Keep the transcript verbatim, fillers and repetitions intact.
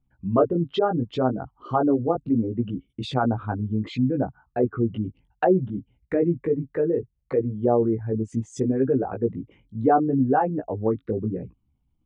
ꯃꯇꯝ ꯆꯥꯅ ꯆꯥꯅ ꯍꯥꯟꯅ ꯋꯥꯠꯂꯤꯉꯩꯗꯒꯤ ꯏꯁꯥꯅ ꯍꯥꯟꯅ ꯌꯦꯡꯁꯤꯟꯗꯨꯅ ꯑꯩꯈꯣꯏꯒꯤ ꯑꯩꯒꯤ ꯀꯔꯤ ꯀꯔꯤ ꯀꯂꯔ ꯀꯔꯤ ꯌꯥꯎꯔꯦ ꯍꯥꯏꯕꯁꯤ ꯁꯦꯟꯅꯔꯒ ꯂꯥꯛꯑꯒꯗꯤ ꯌꯥꯝꯅ ꯂꯥꯏꯅ ꯑꯚꯣꯏꯗ ꯇꯧꯕ ꯌꯥꯏ꯫